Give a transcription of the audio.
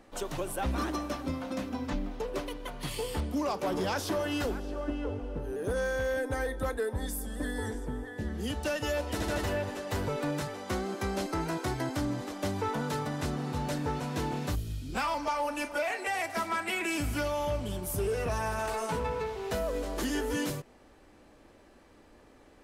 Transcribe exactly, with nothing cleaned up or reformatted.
Chokoza mad. Kula kwa jasho hiyo. Eh, naitwa Denisi. Niteje, niteje. Naomba unipende kama nilivyo mimsela. Hivi